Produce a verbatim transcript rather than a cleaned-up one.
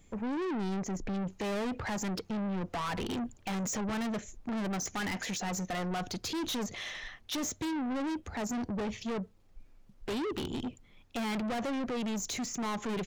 really means is being very present in your body. And so one of the one of the most fun exercises that I love to teach is just being really present with your baby. And whether your baby is too small for you to